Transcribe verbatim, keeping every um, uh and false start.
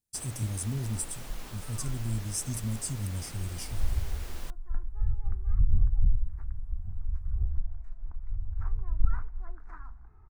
С этой возможностью мы хотели бы объяснить мотивы нашего решения.